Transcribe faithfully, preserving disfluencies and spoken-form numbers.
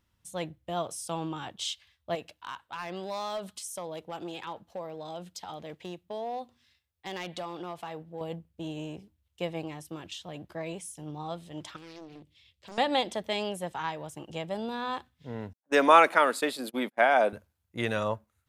It's like built so much. Like, I- I'm loved, so like let me outpour love to other people. And I don't know if I would be giving as much like grace and love and time and commitment to things if I wasn't given that. Mm. The amount of conversations we've had, you know,